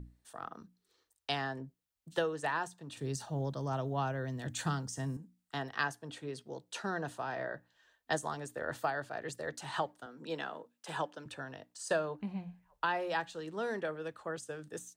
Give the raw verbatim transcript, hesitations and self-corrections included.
from. And those aspen trees hold a lot of water in their trunks, and, and aspen trees will turn a fire as long as there are firefighters there to help them, you know, to help them turn it. So mm-hmm. I actually learned over the course of this